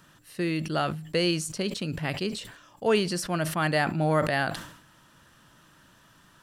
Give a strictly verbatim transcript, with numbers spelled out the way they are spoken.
Food Love Bees teaching package, or you just want to find out more about